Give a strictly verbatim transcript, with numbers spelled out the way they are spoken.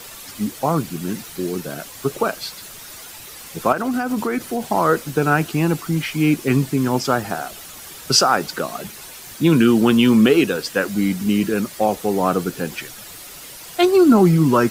the argument for that request. If I don't have a grateful heart, then I can't appreciate anything else I have. Besides, God, you knew when you made us that we'd need an awful lot of attention. And you know you like